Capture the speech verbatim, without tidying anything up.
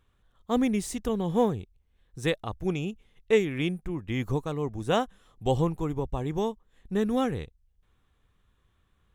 আমি নিশ্চিত নহয় যে আপুনি এই ঋণটোৰ দীৰ্ঘকালৰ বোজা বহন কৰিব পাৰিব নে নোৱাৰে।